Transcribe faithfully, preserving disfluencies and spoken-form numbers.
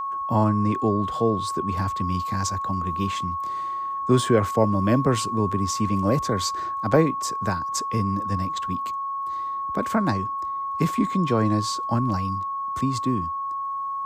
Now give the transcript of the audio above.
on the old halls that we have to make as a congregation. Those who are formal members will be receiving letters about that in the next week. But for now, if you can join us online, please do.